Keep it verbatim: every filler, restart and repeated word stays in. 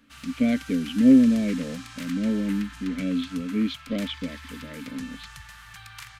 In fact, there's no one idle, and no one who has the least prospect of idleness.